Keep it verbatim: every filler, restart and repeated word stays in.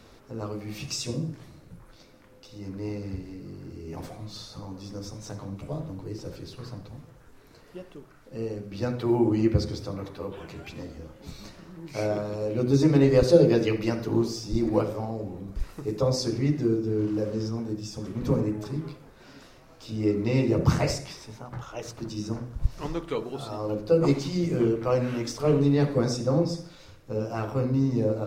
la revue Fiction, qui est née en France en dix-neuf cent cinquante-trois, donc vous voyez, ça fait soixante ans. Bientôt. Et bientôt, oui, parce que c'est en octobre, quel pinaille. Euh, le deuxième anniversaire, il va dire bientôt aussi, ou avant, ou, étant celui de, de la maison d'édition du Mouton électrique, qui est née il y a presque, c'est ça, presque dix ans. En octobre aussi. En octobre, et qui, euh, par une extraordinaire coïncidence, euh, a remis, euh,